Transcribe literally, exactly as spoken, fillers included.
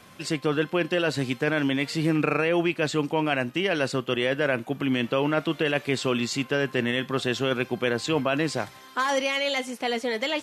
El sector del puente de la Cejita en Armenia exigen reubicación con garantías. Las autoridades darán cumplimiento a una tutela que solicita detener el proceso de recuperación. Vanessa. Adrián, en las instalaciones de la